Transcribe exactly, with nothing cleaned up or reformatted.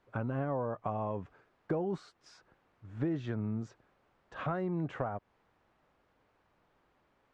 an hour of ghosts, visions, time travel.